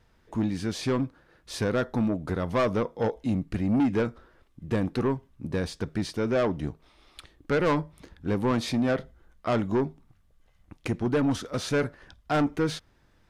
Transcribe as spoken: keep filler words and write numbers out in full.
La será como grabada o imprimida dentro de esta pista de audio. Pero le voy a enseñar algo que podemos hacer antes